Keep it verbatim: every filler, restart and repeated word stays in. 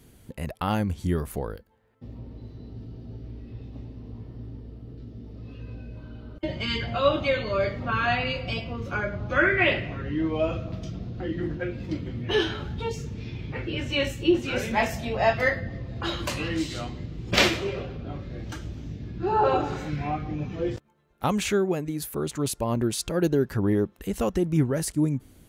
and I'm here for it. And oh dear Lord, my ankles are burning. Are you uh are you rescuing me? Just easiest easiest Ready? rescue ever. There you go. Thank you. Okay. I'm sure when these first responders started their career, they thought they'd be rescuing